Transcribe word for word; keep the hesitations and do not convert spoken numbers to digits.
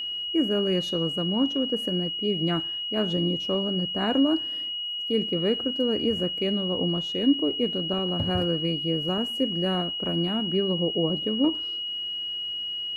І залишила замочуватися на півдня. Я вже нічого не терла, тільки викрутила і закинула у машинку і додала гелевий засіб для прання білого одягу.